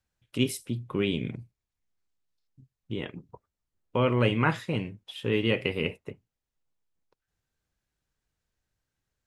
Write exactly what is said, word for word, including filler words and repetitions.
Krispy Kreme. Bien. Por la imagen, yo diría que es este.